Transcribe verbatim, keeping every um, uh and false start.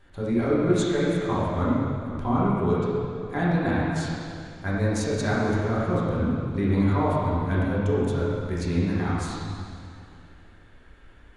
So the ogress gave Halfmoon a pile of wood and an axe, and then set out with her husband, leaving Halfmoon and her daughter busy in the house.